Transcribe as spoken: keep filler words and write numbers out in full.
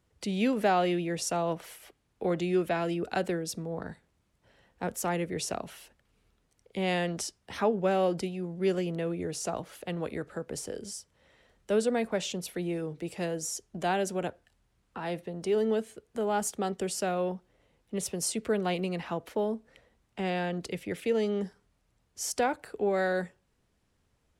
Do you value yourself, or do you value others more outside of yourself? And how well do you really know yourself and what your purpose is? Those are my questions for you, because that is what I've been dealing with the last month or so, and it's been super enlightening and helpful. And if you're feeling stuck or